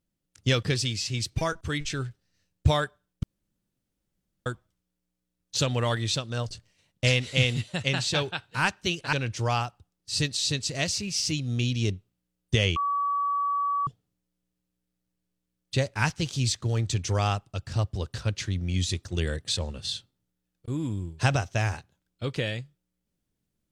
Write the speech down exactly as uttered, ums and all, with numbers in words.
You know, because he's he's part preacher, part, part, some would argue something else. And and and so I think I'm going to drop, since since S E C Media Day, I think he's going to drop a couple of country music lyrics on us. Ooh. How about that? Okay.